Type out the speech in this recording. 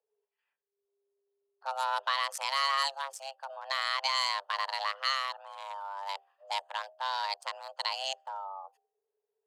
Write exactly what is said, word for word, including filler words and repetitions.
como para hacer algo así como una área para relajarme o de, de pronto echarme un traguito